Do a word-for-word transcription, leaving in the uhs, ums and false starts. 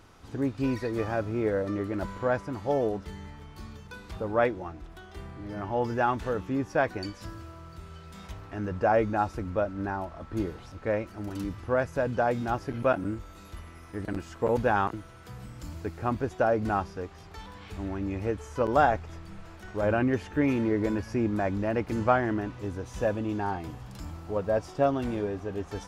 three keys that you have here, and you're going to press and hold the right one. You're going to hold it down for a few seconds, and the diagnostic button now appears, okay? And when you press that diagnostic button, you're going to scroll down to Compass Diagnostics, and when you hit select, right on your screen, you're going to see magnetic environment is a seventy-nine. What that's telling you is that it's a